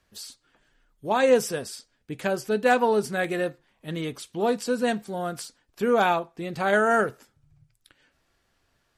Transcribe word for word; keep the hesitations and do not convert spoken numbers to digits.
Why is this? Because the devil is negative, and he exploits his influence throughout the entire earth.